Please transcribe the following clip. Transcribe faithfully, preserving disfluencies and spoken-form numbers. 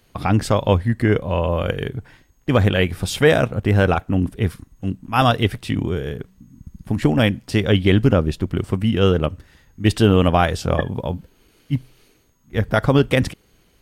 rancer og hygge, og øh, det var heller ikke for svært, og det havde lagt nogle, eff- nogle meget, meget effektive øh, funktioner ind til at hjælpe dig, hvis du blev forvirret, eller mistede noget undervejs, og, og i, ja, der er kommet et ganske